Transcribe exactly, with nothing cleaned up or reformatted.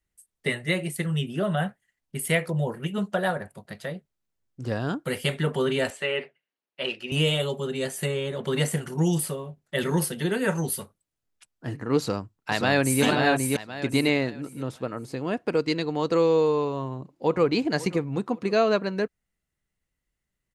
tendría que ser un idioma que sea como rico en palabras, pues, ¿cachai? ¿Ya? Por ejemplo, podría ser el griego, podría ser, o podría ser ruso. El ruso, yo creo que es ruso. El ruso. Además es un Sí, idioma que tiene, no, no- bueno, no sé cómo es, pero tiene como otro, otro origen, así que es muy complicado de aprender.